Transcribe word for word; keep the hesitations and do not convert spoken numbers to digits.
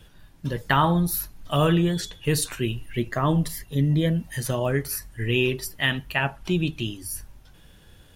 The town's earliest history recounts Indian assaults, raids and captivities.